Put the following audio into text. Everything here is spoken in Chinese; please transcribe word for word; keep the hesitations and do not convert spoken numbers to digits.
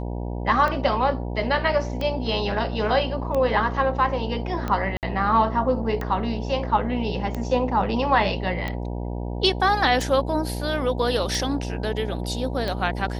然后你等了等到那个时间点有了有了一个空位，然后他们发现一个更好的人，然后他会不会考虑先考虑你，还是先考虑另外一个人？一般来说，公司如果有升职的这种机会的话，他肯